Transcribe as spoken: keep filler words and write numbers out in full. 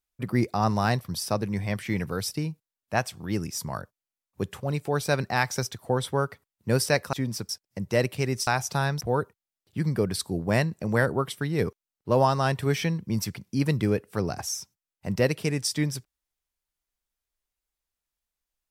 degree online from Southern New Hampshire University? That's really smart. With twenty-four seven access to coursework, no set class students, and dedicated class time support, you can go to school when and where it works for you. Low online tuition means you can even do it for less. And dedicated students